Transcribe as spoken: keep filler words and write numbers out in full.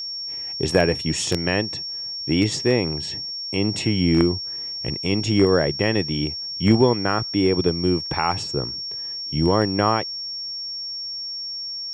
is that if you cement these things into you and into your identity, you will not be able to move past them. You are not